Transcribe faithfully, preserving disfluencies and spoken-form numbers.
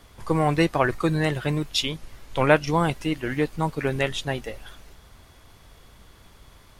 Commandé par le colonel Renucci, dont l'adjoint était le lieutenant-colonel Schneider.